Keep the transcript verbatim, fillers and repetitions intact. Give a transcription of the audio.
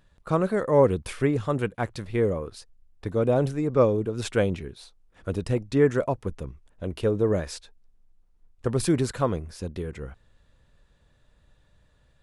Connachar ordered three hundred active heroes to go down to the abode of the strangers and to take Deirdre up with them and kill the rest. "The pursuit is coming," said Deirdre.